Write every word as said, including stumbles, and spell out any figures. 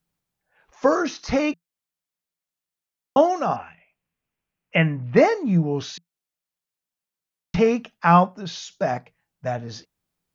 First take your own eye, and then you will see, take out the speck that is